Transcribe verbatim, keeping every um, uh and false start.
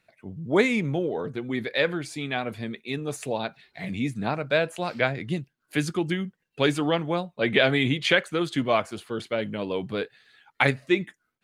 way more than we've ever seen out of him in the slot. And he's not a bad slot guy. Again, physical dude, plays the run well. Like, I mean, he checks those two boxes for Spagnuolo, but I think